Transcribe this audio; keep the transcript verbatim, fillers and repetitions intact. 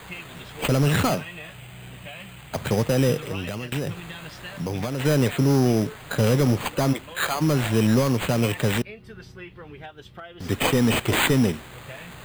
של המרחב. הבחירות האלה הן גם על זה. במובן הזה אני אפילו כרגע מופתע מכמה זה לא הנושא המרכזי. בית שמש כשמן.